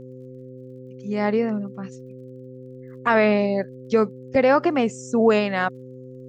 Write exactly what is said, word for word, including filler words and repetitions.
Diario de una pasión. A ver, yo creo que me suena,